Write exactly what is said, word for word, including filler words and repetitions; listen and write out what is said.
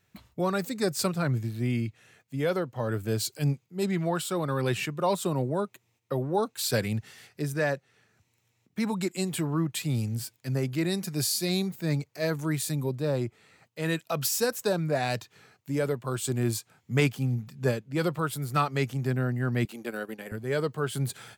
Well, and I think that's sometimes the the other part of this, and maybe more so in a relationship, but also in a work a work setting, is that people get into routines and they get into the same thing every single day, and it upsets them that the other person is making that the other person's not making dinner and you're making dinner every night, or the other person's